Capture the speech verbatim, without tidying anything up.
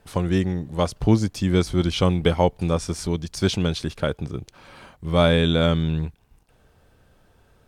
von wegen was Positives würde ich schon behaupten, dass es so die Zwischenmenschlichkeiten sind. Weil ähm,